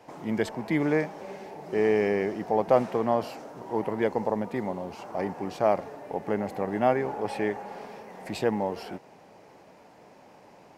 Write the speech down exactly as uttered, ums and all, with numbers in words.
indiscutible eh, e, polo tanto, nós outro día comprometímonos a impulsar o pleno extraordinario, hoxe fixemos